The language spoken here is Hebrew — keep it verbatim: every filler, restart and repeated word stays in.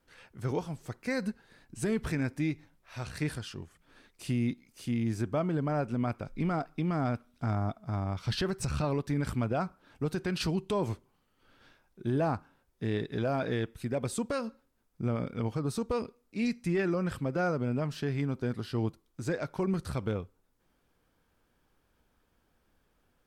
ורוח המפקד, זה מבחינתי הכי חשוב. כי, כי זה בא מלמעלה עד למטה. אם, ה, אם ה, ה, החשבת שכר לא תהיה נחמדה, לא תתן שירות טוב לפקידה בסופר, למאוחד בסופר, היא תהיה לא נחמדה לבן אדם שהיא נותנת לו שירות. זה הכל מתחבר.